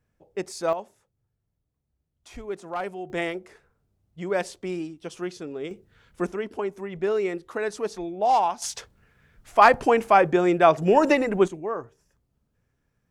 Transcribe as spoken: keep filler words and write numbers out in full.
itself to its rival bank, U S B, just recently, for three point three billion dollars. Credit Suisse lost five point five billion dollars, more than it was worth.